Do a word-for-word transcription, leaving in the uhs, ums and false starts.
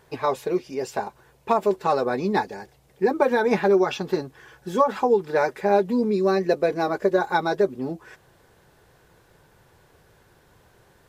هاوسەرۆکی ئێستا پاڤڵ تاڵەبانی نادات. لەم بەرنامەی هەلە واشنگتن زۆر هەوڵدرا کە دوو میوان لە بەرنامەکەدا ئامادە بن و